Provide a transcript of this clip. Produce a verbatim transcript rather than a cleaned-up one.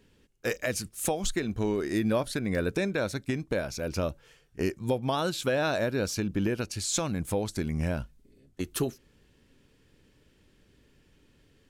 Altså forskellen på en opsætning eller den der, så Gintbergs, altså hvor meget sværere er det at sælge billetter til sådan en forestilling her? Det er to